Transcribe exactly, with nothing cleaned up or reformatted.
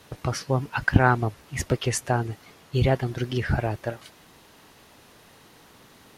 послом Акрамом из Пакистана и рядом других ораторов.